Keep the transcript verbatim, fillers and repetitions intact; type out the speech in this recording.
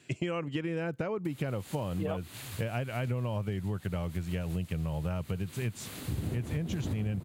You know what I'm getting at? That would be kind of fun, yep. but I, I don't know how they'd work it out because you got Lincoln and all that. But it's it's it's interesting, and